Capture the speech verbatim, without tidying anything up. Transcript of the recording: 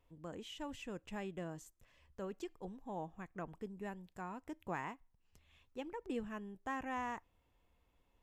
bởi Social Traders, tổ chức ủng hộ hoạt động kinh doanh có kết quả. Giám đốc điều hành Tara